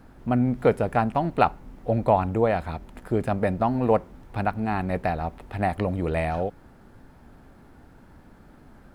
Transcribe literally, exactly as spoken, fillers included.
มันเกิดจากการต้องปรับองค์กรด้วยอะครับคือจำเป็นต้องลดพนักงานในแต่ละแผนกลงอยู่แล้ว